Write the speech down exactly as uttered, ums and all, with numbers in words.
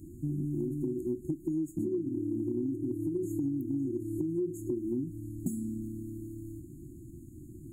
I put those here, and the first one will be the third string.